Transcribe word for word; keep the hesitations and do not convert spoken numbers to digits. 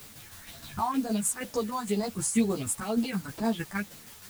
A onda na sve to dođe neko s jugo nostalgijom da kaže kako